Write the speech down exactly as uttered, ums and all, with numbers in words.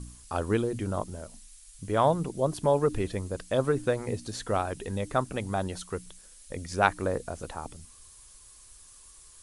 I really do not know. Beyond once more repeating that everything is described in the accompanying manuscript exactly as it happened.